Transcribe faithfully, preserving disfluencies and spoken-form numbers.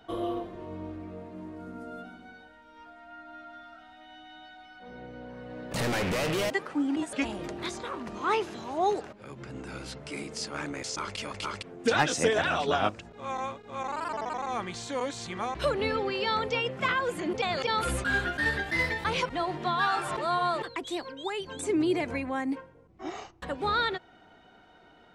Am I dead yet? The queen is dead. That's not my fault. Open those gates so I may suck your cock. Did I say that out loud? Uh, uh, Who knew we owned eight thousand dildos? I have no balls. Oh, I can't wait to meet everyone. I wanna...